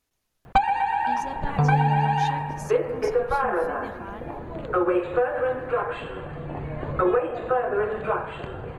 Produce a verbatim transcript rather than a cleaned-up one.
Ils appartiennent dans chaque circonscription fédérale. Await further instruction. Await further instruction.